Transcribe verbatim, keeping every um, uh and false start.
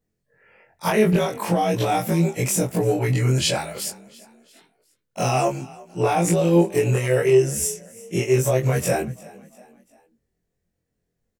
I have not cried laughing except for What We Do in the Shadows. Um, Laszlo in there is is like my Ted.